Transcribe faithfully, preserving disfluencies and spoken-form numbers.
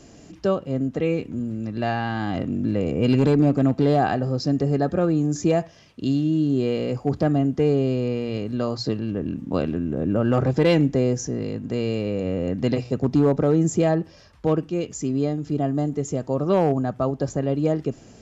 entre la, le, el gremio que nuclea a los docentes de la provincia y eh, justamente los, el, el, los referentes de, del Ejecutivo Provincial, porque si bien finalmente se acordó una pauta salarial que